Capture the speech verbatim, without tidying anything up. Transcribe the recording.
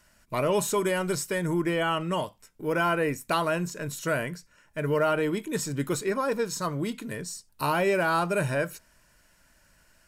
But also they understand who they are not. What are their talents and strengths, and what are their weaknesses? Because if I have some weakness, I rather have